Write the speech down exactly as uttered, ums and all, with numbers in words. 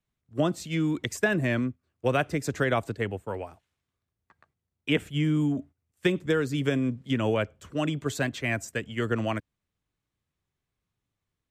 once you extend him, well, that takes a trade off the table for a while. If you think there's even, you know, a twenty percent chance that you're going to want to